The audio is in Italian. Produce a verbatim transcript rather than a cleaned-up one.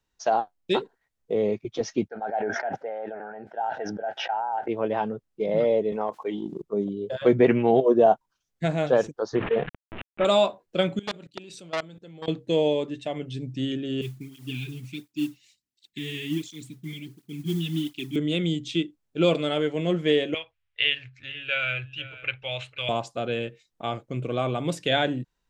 Sì. E che c'è scritto magari il cartello, non entrate sbracciati con le canottiere, no? Coi, coi, eh. coi Bermuda. Certo, sì. sì. Però tranquillo, perché lì sono veramente molto, diciamo, gentili, conviviali. Infatti eh, io sono stato in Marocco con due mie amiche e due miei amici, e loro non avevano il velo, e il, il, il tipo preposto a stare a controllare la moschea